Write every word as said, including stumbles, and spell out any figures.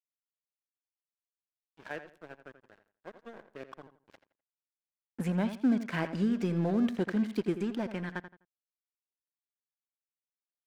Sie möchten mit K I den Mond für künftige Siedlergenerationen